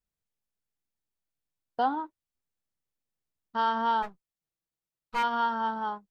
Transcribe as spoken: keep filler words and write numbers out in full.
कहाँ? हाँ हाँ हाँ हाँ हाँ हाँ।